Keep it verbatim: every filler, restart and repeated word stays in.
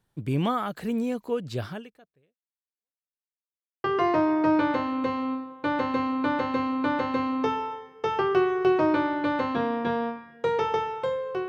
ᱵᱤᱢᱟᱹ ᱟᱹᱠᱷᱨᱤᱧᱤᱭᱟᱹ ᱠᱚ ᱡᱟᱦᱟᱸ ᱞᱮᱠᱟᱛᱮ